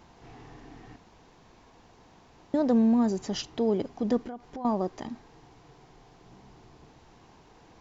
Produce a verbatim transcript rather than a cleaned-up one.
Медом мазаться, что ли? Куда пропало-то?